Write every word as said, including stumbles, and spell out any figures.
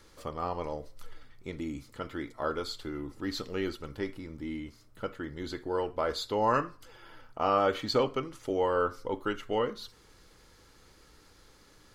phenomenal indie country artist who recently has been taking the country music world by storm. Uh, she's opened for Oak Ridge Boys,